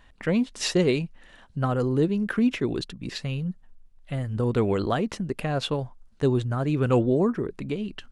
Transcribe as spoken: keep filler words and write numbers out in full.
Strange to say, not a living creature was to be seen, and though there were lights in the castle, there was not even a warder at the gate.